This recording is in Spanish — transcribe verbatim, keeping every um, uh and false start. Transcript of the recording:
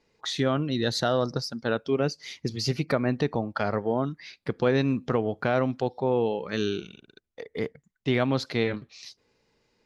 cocción y de asado a altas temperaturas, específicamente con carbón, que pueden provocar un poco el, eh, eh, digamos que